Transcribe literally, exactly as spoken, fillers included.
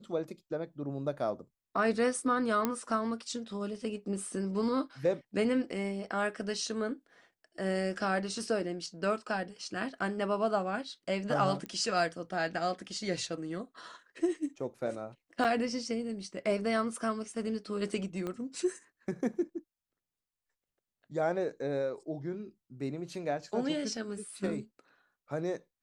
tuvalete kilitlemek durumunda kaldım. Ay resmen yalnız kalmak için tuvalete gitmişsin. Bunu Ve benim e, arkadaşımın e, kardeşi söylemişti. Dört kardeşler. Anne baba da var. Evde altı aha, kişi var totalde. Altı kişi yaşanıyor. çok fena. Kardeşi şey demişti. Evde yalnız kalmak istediğimde tuvalete gidiyorum. Yani e, o gün benim için gerçekten Onu çok kötü bir yaşamışsın. şey. Hani